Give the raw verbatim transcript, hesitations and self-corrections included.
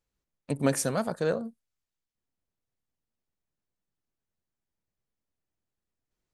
E como é que se chamava aquela?